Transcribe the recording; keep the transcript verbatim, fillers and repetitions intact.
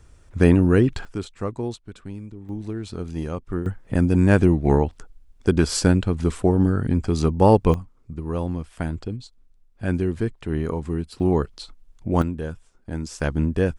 They narrate the struggles between the rulers of the upper and the netherworld, the descent of the former into Xibalba, the realm of phantoms, and their victory over its lords, one death and seven deaths.